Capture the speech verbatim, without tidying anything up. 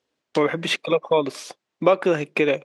ما بحبش الكلاب خالص، بكره الكلاب.